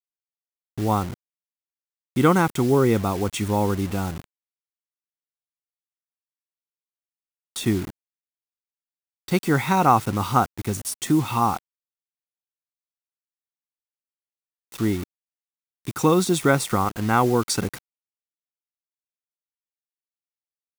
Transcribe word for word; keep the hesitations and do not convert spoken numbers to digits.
one. You don't have to worry about what you've already done. two. Take your hat off in the hut because it's too hot. three. He closed his restaurant and now works at a